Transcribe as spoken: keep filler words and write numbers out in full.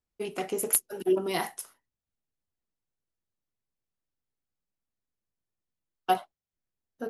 evita que se expanda la humedad. Ah,